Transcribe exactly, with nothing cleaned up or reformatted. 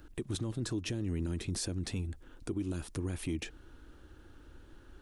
It was not until January nineteen seventeen that we left the refuge.